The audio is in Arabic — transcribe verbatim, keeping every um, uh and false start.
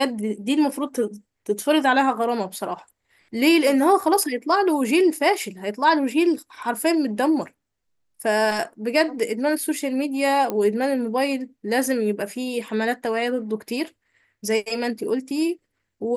دي المفروض تت- تتفرض عليها غرامة بصراحة. ليه؟ لأن هو خلاص هيطلع له جيل فاشل، هيطلع له جيل حرفيا متدمر. فبجد إدمان السوشيال ميديا وإدمان الموبايل لازم يبقى فيه حملات توعية ضده كتير، زي ما انتي قلتي.